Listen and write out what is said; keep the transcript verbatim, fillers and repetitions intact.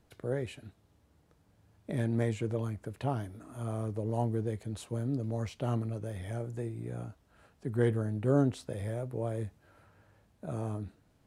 respiration and measure the length of time. Uh, the longer they can swim, the more stamina they have, the, uh, the greater endurance they have. Why, um,